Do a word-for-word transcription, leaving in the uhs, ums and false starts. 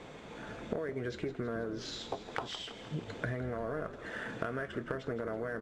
Or you can just keep them as just hanging all around. I'm actually personally going to wear